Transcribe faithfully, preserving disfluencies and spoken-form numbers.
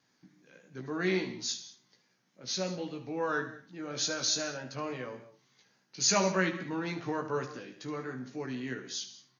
the Marines assembled aboard U S S San Antonio to celebrate the Marine Corps birthday, two hundred forty years.